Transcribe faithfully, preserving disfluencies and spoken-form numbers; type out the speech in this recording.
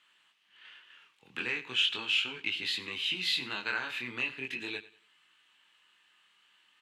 Ο Μπλέικ ωστόσο είχε συνεχίσει να γράφει μέχρι την τελευταία.